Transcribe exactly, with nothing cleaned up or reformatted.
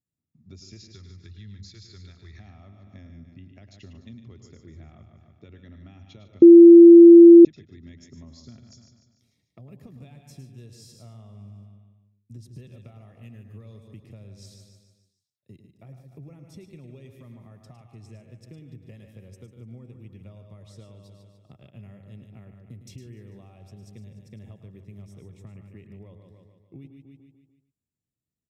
the system, the human system that we have, and the external inputs that we have that are going to match up and typically makes the most sense. I want to come back to this um, this bit about our inner growth, because I, what I'm taking away from our talk is that it's going to benefit us. The, the more that we develop ourselves uh, in our in our interior lives, and it's going to it's going to help everything else that we're trying to create in the world. We, we